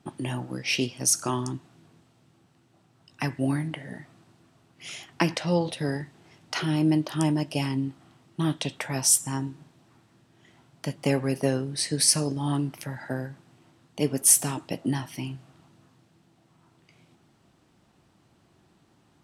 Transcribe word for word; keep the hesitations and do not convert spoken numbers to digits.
I don't know where she has gone. I warned her. I told her time and time again not to trust them, that there were those who so longed for her they would stop at nothing.